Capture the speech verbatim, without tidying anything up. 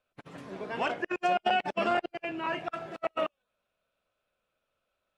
నాయకత్వం